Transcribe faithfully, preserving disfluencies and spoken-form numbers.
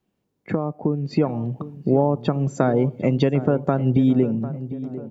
Chua Koon Siong Wong Chong Sai and Jennifer Tan Bee Leng